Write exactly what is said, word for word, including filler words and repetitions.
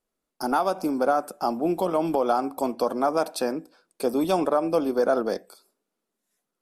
Anava timbrat amb un colom volant contornat d'argent que duia un ram d'olivera al bec.